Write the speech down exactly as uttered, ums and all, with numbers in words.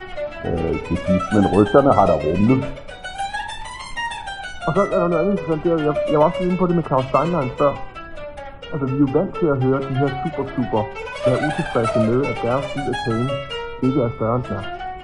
Det gik, men rygterne har der rumlet. Og så er der noget andet interessant, jeg, jeg var også inde på det med Claus Steinlein før. Altså, vi er jo vant til at høre de her superklubber være utilfredse med, at deres bid af kagen ikke er større end der.